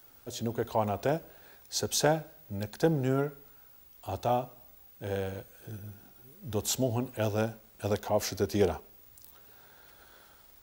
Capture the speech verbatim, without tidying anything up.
që nuk e kanë atë, sepse në këtë mënyrë ata e, do të smuhen edhe, edhe kafshët e tjera.